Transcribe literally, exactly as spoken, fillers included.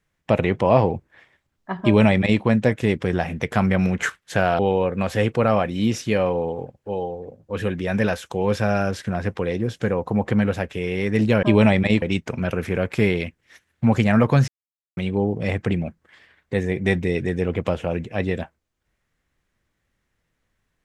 para arriba y para abajo. Y Ajá. bueno, ahí me di cuenta que pues la gente cambia mucho, o sea, por, no sé si por avaricia o, o, o se olvidan de las cosas que uno hace por ellos, pero como que me lo saqué del llavero. Y bueno, ahí me di perito, me refiero a que como que ya no lo considero amigo ese primo, desde, desde, desde lo que pasó a- ayer.